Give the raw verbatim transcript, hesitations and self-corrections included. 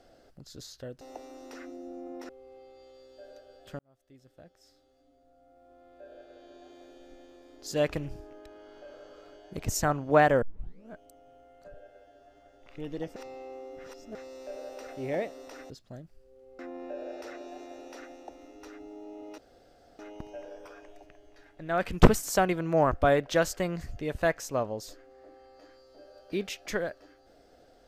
let's just start the turn off these effects. So I can make it sound wetter. Hear the difference? You hear it? Just playing. And now I can twist the sound even more by adjusting the effects levels. Each tra